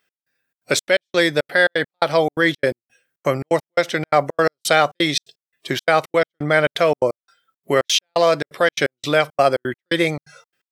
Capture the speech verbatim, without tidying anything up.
especially the Prairie Pothole region from northwestern Alberta southeast to southwestern Manitoba, where shallow depressions left by the retreating